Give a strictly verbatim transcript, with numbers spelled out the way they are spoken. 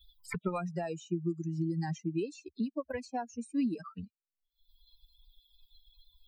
Сопровождающие выгрузили наши вещи и, попрощавшись, уехали.